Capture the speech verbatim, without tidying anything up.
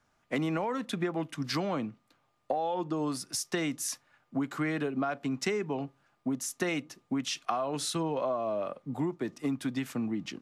And in order to be able to join all those states, we created a mapping table with state, which are also uh, grouped into different regions.